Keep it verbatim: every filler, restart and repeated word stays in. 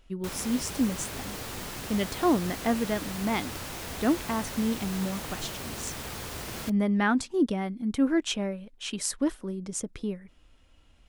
you will cease to miss them, in a tone that evidently meant, don't ask me any more questions. And then mounting again into her chariot, she swiftly disappeared.